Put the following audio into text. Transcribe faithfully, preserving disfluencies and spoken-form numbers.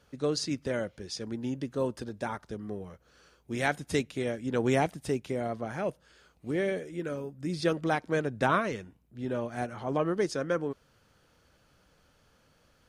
to go see therapists and we need to go to the doctor more. We have to take care, you know, we have to take care of our health. We're, you know, these young black men are dying, you know, at alarming rates. I remember